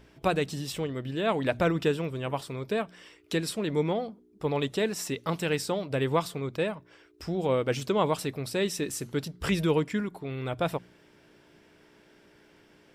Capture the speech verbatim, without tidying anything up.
pas d'acquisition immobilière, où il n'a pas l'occasion de venir voir son notaire, quels sont les moments pendant lesquels c'est intéressant d'aller voir son notaire pour euh, bah justement avoir ses conseils, cette petite prise de recul qu'on n'a pas forcément.